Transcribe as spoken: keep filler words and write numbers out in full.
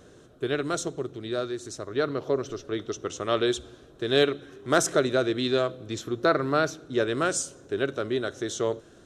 tener más oportunidades, desarrollar mejor nuestros proyectos personales, tener más calidad de vida, disfrutar más y además tener también acceso